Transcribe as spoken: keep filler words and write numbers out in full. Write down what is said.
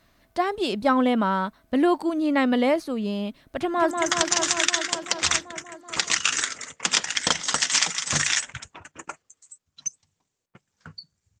တိုင်းပြည်အပြောင်းလဲမှာဘယ်လိုကူညီနိုင်မလဲဆိုရင်ပထမဆုံး